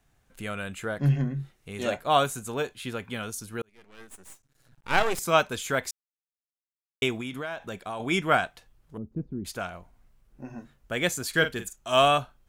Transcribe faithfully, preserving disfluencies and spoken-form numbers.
Fiona and Shrek. Mm-hmm. And he's yeah. like, "Oh, this is lit." She's like, "You know, this is really good. What is this?" I always thought the Shrek a weed rat, like a weed rat, rotisserie style. Mm-hmm. But I guess the script it's a